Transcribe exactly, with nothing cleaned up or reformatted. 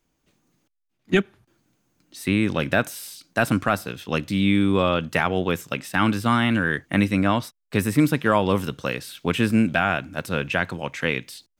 Yep. See, like that's that's impressive. Like, do you uh, dabble with like sound design or anything else? Because it seems like you're all over the place, which isn't bad. That's a jack of all trades.